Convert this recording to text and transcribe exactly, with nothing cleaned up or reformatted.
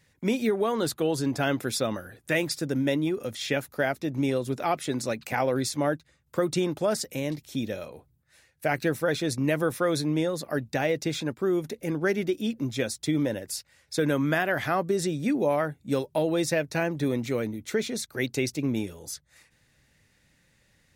Meet your wellness goals in time for summer, thanks to the menu of chef-crafted meals with options like Calorie Smart, Protein Plus, and Keto. Factor Fresh's never-frozen meals are dietitian-approved and ready to eat in just two minutes. So no matter how busy you are, you'll always have time to enjoy nutritious, great-tasting meals.